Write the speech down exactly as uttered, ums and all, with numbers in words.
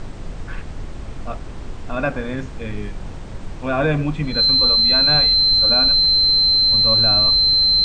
A- Ahora tenés, eh, bueno, ahora hay mucha inmigración colombiana y venezolana, como en todos lados.